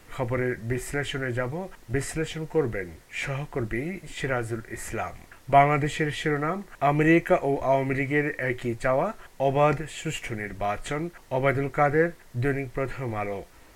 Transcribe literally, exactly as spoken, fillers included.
খবরের বিশ্লেষণে যাব, বিশ্লেষণ করবেন সহকর্মী সিরাজুল ইসলাম। বাংলাদেশের শিরোনাম, আমেরিকা ও আওয়ামী লীগের একই চাওয়া, অবাধ সুষ্ঠু নির্বাচন। ওবায়দুল কাদের, দৈনিক প্রথম আলো।